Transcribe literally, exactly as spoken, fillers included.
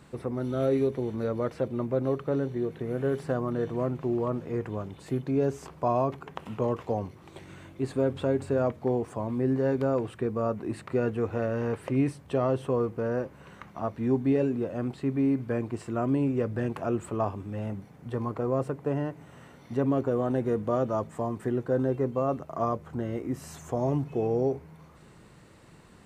तो समझ ना आई हो तो मेरा व्हाट्सएप नंबर नोट कर लें, zero three hundred seven eight one two one eight one C T S पाक डॉट कॉम। इस वेबसाइट से आपको फॉर्म मिल जाएगा। उसके बाद इसका जो है फ़ीस चार सौ रुपये आप यू बी एल या एम सी बी, बैंक इस्लामी या बैंक अल फलाह में जमा करवा सकते हैं। जमा करवाने के बाद आप फॉर्म फिल करने के बाद आपने इस फॉर्म को